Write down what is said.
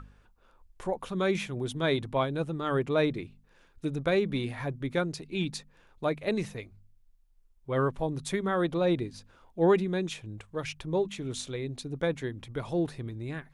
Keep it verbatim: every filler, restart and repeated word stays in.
Proclamation was made by another married lady that the baby had begun to eat like anything, whereupon the two married ladies already mentioned rushed tumultuously into the bedroom to behold him in the act.